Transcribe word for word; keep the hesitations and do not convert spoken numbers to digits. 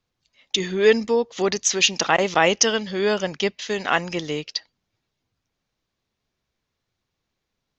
Die Höhenburg wurde zwischen drei weiteren höheren Gipfeln angelegt.